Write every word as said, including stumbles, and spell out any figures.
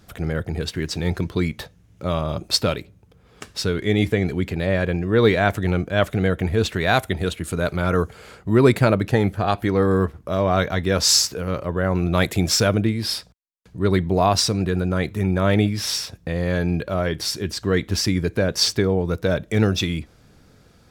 African American history. It's an incomplete uh, study. So anything that we can add, and really African African American history, African history for that matter, really kind of became popular, oh, I, I guess, uh, around the nineteen seventies. Really blossomed in the nineteen nineties, and uh, it's it's great to see that that's still that that energy